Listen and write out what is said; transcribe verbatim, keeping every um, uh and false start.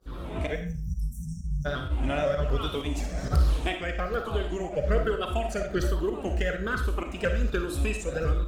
Ok? Non avevamo potuto vincere. Ecco, hai parlato del gruppo, proprio la forza di questo gruppo che è rimasto praticamente lo stesso della